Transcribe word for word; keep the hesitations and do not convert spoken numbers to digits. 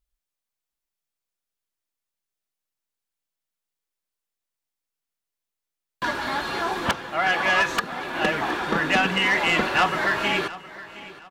Alright guys, I, we're down here in Albuquerque.